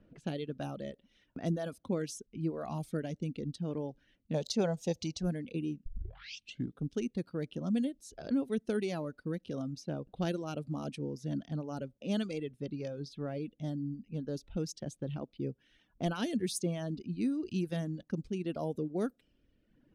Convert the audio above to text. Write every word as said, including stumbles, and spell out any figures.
excited about it. And then, of course, you were offered, I think, in total, you know, two hundred fifty, two hundred eighty to complete the curriculum. And it's an over thirty hour curriculum. So quite a lot of modules and, and a lot of animated videos, right? And, you know, those post tests that help you. And I understand you even completed all the work